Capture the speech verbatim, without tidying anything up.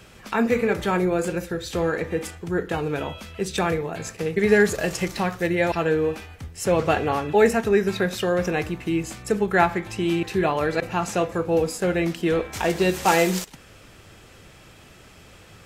I'm picking up Johnny Was at a thrift store if it's ripped down the middle. It's Johnny Was, okay? Maybe there's a TikTok video how to sew a button on. Always have to leave the thrift store with a Nike piece. Simple graphic tee, two dollars. Pastel purple was so dang cute. I did find